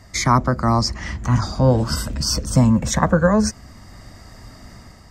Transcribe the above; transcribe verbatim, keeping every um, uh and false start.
Shopper Girls, that whole thing. Shopper Girls